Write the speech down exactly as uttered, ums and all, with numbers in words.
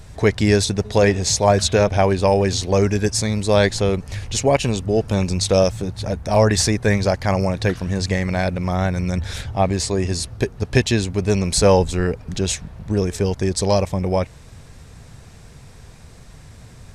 quick he is to the plate, his slide step, how he's always loaded, it seems like. So just watching his bullpens and stuff, it's, I already see things I kind of want to take from his game and add to mine. And then obviously his the pitches within themselves are just really filthy. It's a lot of fun to watch.